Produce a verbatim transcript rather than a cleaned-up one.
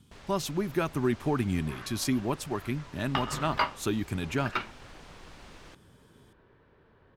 Plus, we've got the reporting you need to see what's working and what's not, so you can adjust.